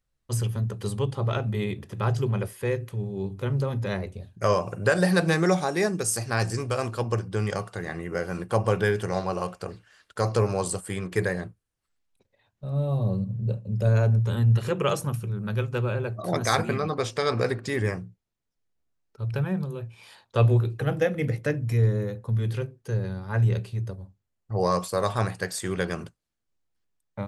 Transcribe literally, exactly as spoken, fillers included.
مصر، فانت بتظبطها بقى، ب- بتبعت له ملفات والكلام ده وانت قاعد يعني. اه، ده اللي احنا بنعمله حاليا، بس احنا عايزين بقى نكبر الدنيا اكتر، يعني يبقى نكبر دايرة العملاء اكتر، نكتر الموظفين كده يعني. اه، ده انت انت انت خبرة اصلا في المجال ده بقالك اه، انت خمس عارف ان انا سنين بشتغل بقالي كتير يعني. طب تمام والله. طب والكلام ده يا ابني بيحتاج آه، كمبيوترات آه، عالية اكيد طبعا. هو بصراحة محتاج سيولة جامدة.